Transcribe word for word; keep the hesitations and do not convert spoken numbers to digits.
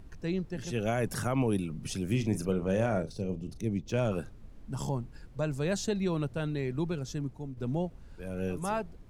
קטעים תכף... שראה את חמויל של ויז'ניץ בלוויה, שהרב דודקביץ' שר. נכון. בלוויה של יהונתן לובר, השם מקום דמו, עמד